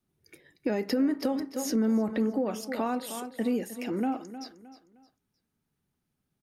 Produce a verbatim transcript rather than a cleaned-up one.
Jag är tummetott som är Mårten Gåskarls reskamrat.